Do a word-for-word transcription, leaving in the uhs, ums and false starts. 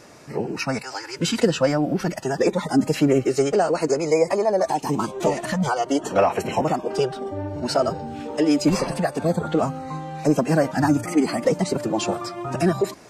وشويه كده صغيرين. مشيت كده شويه وفجاه كده لقيت واحد عند كتفي ازاي لا واحد جميل ليا قال لي لا لا لا تعالى تعالى معايا. فاخدني على بيت جدع حفظني عباره عن اوضتين وصاله. قال لي انت لسه بتكتبي على التكاتره؟ قلت له اه. قال لي طب ايه رايك انا عايزك تكتبي لي حاجه. لقيت نفسي بكتب منشورات فانا خفت